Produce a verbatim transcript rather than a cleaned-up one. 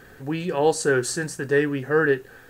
We also, since the day we heard it,